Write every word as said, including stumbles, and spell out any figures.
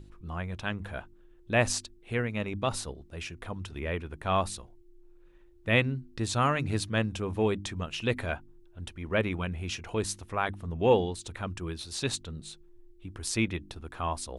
lying at anchor, lest, hearing any bustle, they should come to the aid of the castle. Then, desiring his men to avoid too much liquor, and to be ready when he should hoist the flag from the walls to come to his assistance, he proceeded to the castle.